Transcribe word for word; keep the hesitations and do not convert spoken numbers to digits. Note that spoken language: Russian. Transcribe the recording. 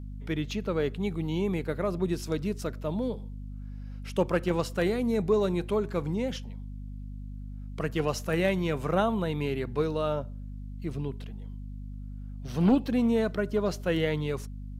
перечитывая книгу Неемии, как раз будет сводиться к тому, что противостояние было не только внешним, противостояние в равной мере было и внутренним. Внутреннее противостояние